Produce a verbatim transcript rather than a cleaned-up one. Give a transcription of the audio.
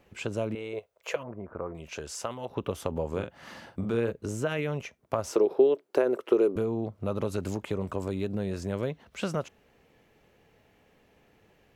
Wyprzedzali ciągnik rolniczy, samochód osobowy, by zająć pas ruchu, ten, który był na drodze dwukierunkowej jednojezdniowej, przeznaczony